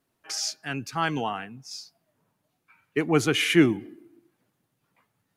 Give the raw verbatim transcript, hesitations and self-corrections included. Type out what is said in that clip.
and timelines, it was a shoe.